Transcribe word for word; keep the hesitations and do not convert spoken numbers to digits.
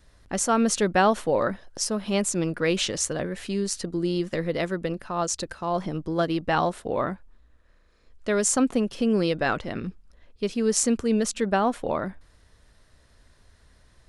I saw Mister Balfour, so handsome and gracious that I refused to believe there had ever been cause to call him Bloody Balfour. There was something kingly about him, yet he was simply Mister Balfour.